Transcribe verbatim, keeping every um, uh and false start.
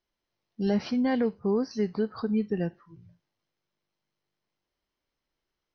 La finale oppose les deux premiers de la poule.